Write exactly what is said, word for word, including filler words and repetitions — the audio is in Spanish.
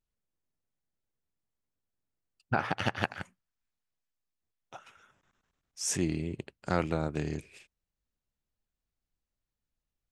Sí, habla de él.